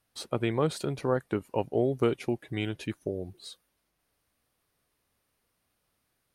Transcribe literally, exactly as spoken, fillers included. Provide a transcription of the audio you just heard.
are the most interactive of all virtual community forms.